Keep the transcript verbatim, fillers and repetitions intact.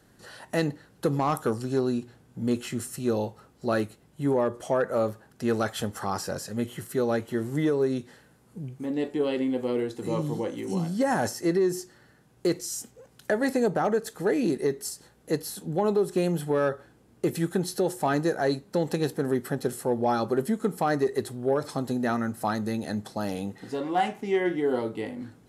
And the marker really makes you feel like you are part of the election process. It makes you feel like you're really manipulating the voters to vote for what you want. Yes, it is. It's everything about it's great. It's it's one of those games where if you can still find it, I don't think it's been reprinted for a while, but if you can find it, it's worth hunting down and finding and playing. It's a lengthier Euro game.